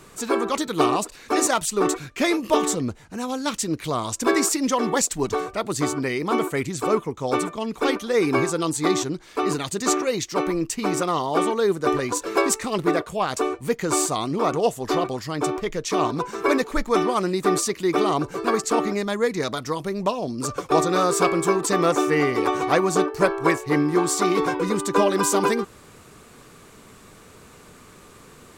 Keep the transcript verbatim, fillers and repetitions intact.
So never got it at last. This absolute came bottom in our Latin class. Timothy Saint John Westwood, that was his name. I'm afraid his vocal cords have gone quite lame. His enunciation is an utter disgrace, dropping T's and R's all over the place. This can't be the quiet vicar's son who had awful trouble trying to pick a chum. When the quick would run and leave him sickly glum, now he's talking in my radio about dropping bombs. What on earth happened to Timothy? I was at prep with him, you see. We used to call him something...